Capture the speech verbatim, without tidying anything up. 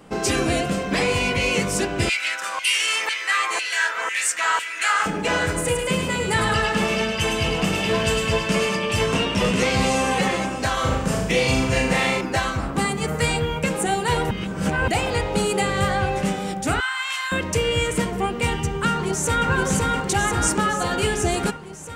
Sorrow, sorrow.